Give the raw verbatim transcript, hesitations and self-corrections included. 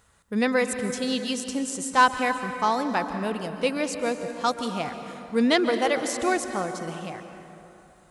Remember, its continued use tends to stop hair from falling by promoting a vigorous growth of healthy hair. Remember that it restores color to the hair.